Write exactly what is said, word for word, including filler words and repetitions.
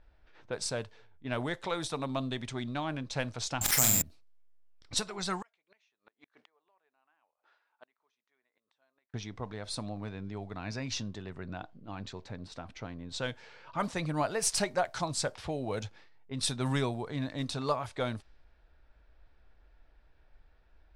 that said, you know, we're closed on a Monday between nine and ten for staff training. So there was a recognition that you could do a lot in an hour. And of course, you're doing it internally because you probably have someone within the organisation delivering that nine till ten staff training. So I'm thinking, right, let's take that concept forward into the real, in, into life going forward.